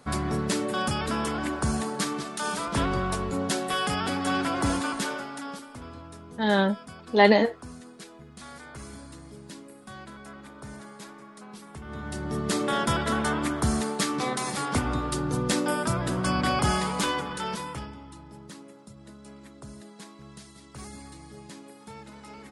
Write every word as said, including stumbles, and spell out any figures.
À, là nè.